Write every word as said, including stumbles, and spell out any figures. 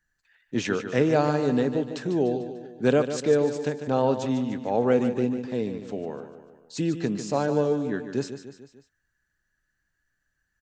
is your A I-enabled tool that upscales technology you've already been paying for, so you can silo your dis-